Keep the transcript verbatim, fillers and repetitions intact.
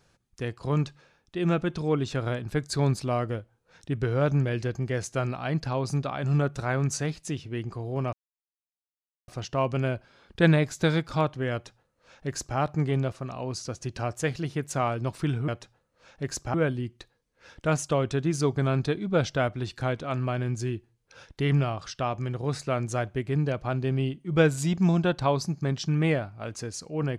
Der Grund: die immer bedrohlichere Infektionslage. Die Behörden meldeten gestern eintausendeinhundertdreiundsechzig wegen Corona Verstorbene, der nächste Rekordwert. Experten gehen davon aus, dass die tatsächliche Zahl noch viel höher liegt. Das deute die sogenannte Übersterblichkeit an, meinen sie. Demnach starben in Russland seit Beginn der Pandemie über siebenhunderttausend Menschen mehr, als es ohne